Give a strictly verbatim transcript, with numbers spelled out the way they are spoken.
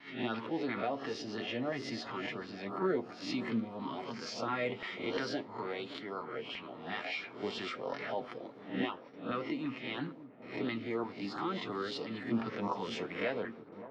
Now the cool thing about this is it generates these contours as a group, so you can move them off to the side. It doesn't break your original mesh, which is really helpful. Now, note that you can come in here with these contours and you can put them closer together.